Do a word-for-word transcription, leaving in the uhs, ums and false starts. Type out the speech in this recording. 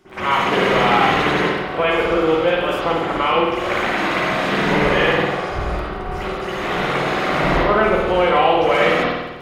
After uh, playing with it a little bit, let's come come out. We're going to deploy it all the way.